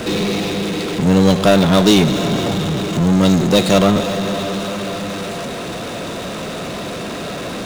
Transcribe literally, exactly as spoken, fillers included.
ومنهم من قال عظيم، ومن ذكر